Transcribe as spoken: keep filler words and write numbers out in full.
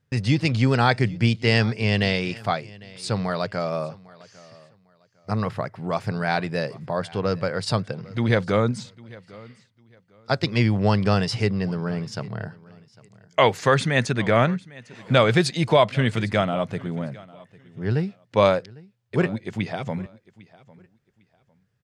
Do you think you and I could beat them in a fight somewhere like a, I don't know if like Rough and Rowdy that Barstool does, but or something? Do we have guns? Do we have guns? I think maybe one gun is hidden in the ring somewhere. Oh, first man to the gun? No, if it's equal opportunity for the gun, I don't think we win. Really? But if we, if we have them.